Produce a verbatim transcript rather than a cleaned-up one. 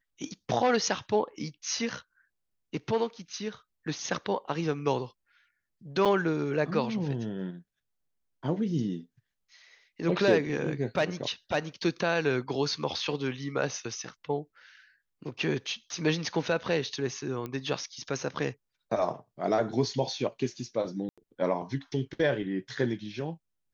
Et il prend le serpent et il tire. Et pendant qu'il tire, le serpent arrive à me mordre. Dans le, la gorge, en fait. Ah, ah oui. Et donc Ok, là, euh, ok, d'accord. panique, panique totale, euh, grosse morsure de limace, euh, serpent. Donc euh, tu t'imagines ce qu'on fait après. Je te laisse euh, en déduire ce qui se passe après. Alors, à la grosse morsure, qu'est-ce qui se passe? Bon, alors, vu que ton père, il est très négligent,